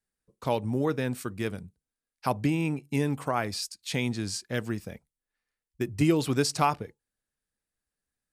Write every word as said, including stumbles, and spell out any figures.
called More Than Forgiven, how being in Christ changes everything, that deals with this topic.